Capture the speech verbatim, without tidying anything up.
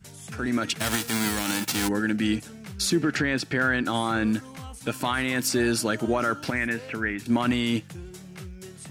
pretty much everything we run into. We're going to be super transparent on the finances, like what our plan is to raise money,